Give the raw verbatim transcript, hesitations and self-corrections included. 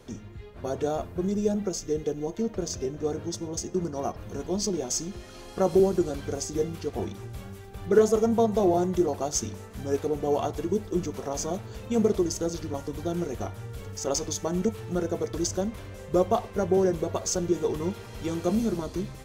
Pada pemilihan presiden dan wakil presiden dua ribu sembilan belas itu menolak rekonsiliasi Prabowo dengan Presiden Jokowi. Berdasarkan pantauan di lokasi, mereka membawa atribut unjuk rasa yang bertuliskan sejumlah tuntutan mereka. Salah satu spanduk mereka bertuliskan, Bapak Prabowo dan Bapak Sandiaga Uno yang kami hormati,